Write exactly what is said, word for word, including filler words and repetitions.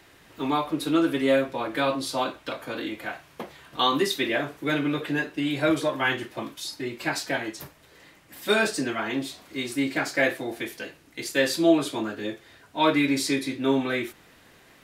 and welcome to another video by garden site dot co dot U K. On this video we're going to be looking at the Hozelock range of pumps, the Cascade. First in the range is the Cascade four fifty. It's their smallest one they do, ideally suited normally